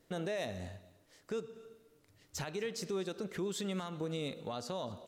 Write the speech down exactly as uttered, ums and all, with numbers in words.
했는데 그 자기를 지도해줬던 교수님 한 분이 와서